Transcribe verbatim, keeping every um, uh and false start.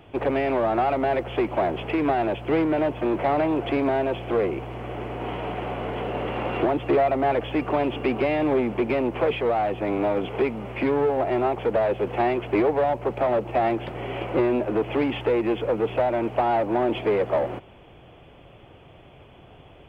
Command, we're on automatic sequence. T minus three minutes and counting. T minus three. Once the automatic sequence began, we begin pressurizing those big fuel and oxidizer tanks, the overall propeller tanks, in the three stages of the Saturn five launch vehicle.